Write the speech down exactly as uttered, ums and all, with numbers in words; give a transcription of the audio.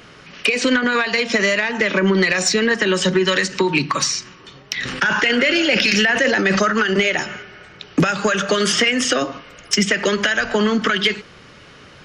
que es una nueva ley federal de remuneraciones de los servidores públicos. Atender y legislar de la mejor manera, bajo el consenso, si se contara con un proyecto